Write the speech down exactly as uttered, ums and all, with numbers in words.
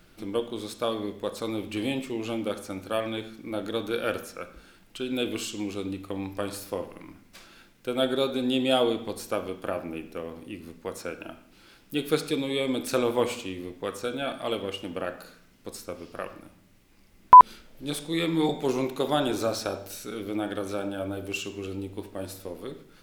W tym roku zostały wypłacone w dziewięciu urzędach centralnych nagrody R C, czyli najwyższym urzędnikom państwowym. Te nagrody nie miały podstawy prawnej do ich wypłacenia. Nie kwestionujemy celowości ich wypłacenia, ale właśnie brak podstawy prawnej. Wnioskujemy o uporządkowanie zasad wynagradzania najwyższych urzędników państwowych,